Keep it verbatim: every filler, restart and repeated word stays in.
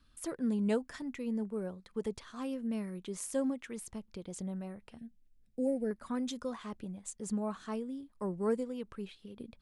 Certainly no country in the world where the tie of marriage is so much respected as in America, or where conjugal happiness is more highly or worthily appreciated